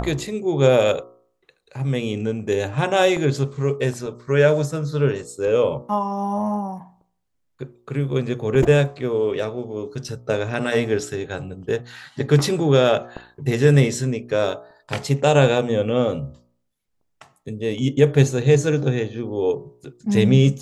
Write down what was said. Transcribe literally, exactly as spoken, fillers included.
그 친구가 한 명이 있는데 하나이글스 프로에서 프로야구 선수를 했어요. 아, 그, 그리고 이제 고려대학교 야구부 그쳤다가 하나이글스에 갔는데 이제 그 친구가 대전에 있으니까 같이 따라가면은 이제 이 옆에서 해설도 해주고 음, 재미